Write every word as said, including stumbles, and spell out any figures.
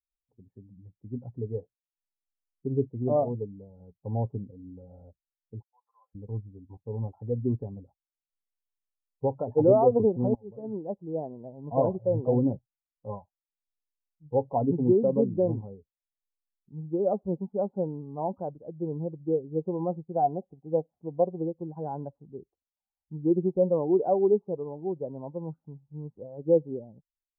مش مش تجيب أكل جاهز، تنزل تجيب آه. الأول ال الطماطم ال الخضرة، الرز، المكرونة، الحاجات دي وتعملها. توقع اللي هو الحاجات قصدك دي هتكون الحاجات اللي تعمل الأكل يعني المكونات اللي آه، تعمل الأكل. المكونات. آه. توقع دي مش في بعيد المستقبل جدا نظامها إيه؟ مش بعيد أصلا يكون في أصلا مواقع بتقدم إن هي بتبيع زي سوبر ماركت كده على النت، بتقدر تطلب برضه بتلاقي كل حاجة عندك في البيت. مش بعيد يكون الكلام ده موجود أو لسه هيبقى موجود، يعني الموضوع مش مش مش إعجازي يعني.